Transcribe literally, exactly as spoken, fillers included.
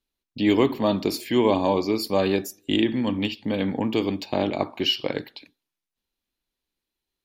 Die Rückwand des Führerhauses war jetzt eben und nicht mehr im unteren Teil abgeschrägt.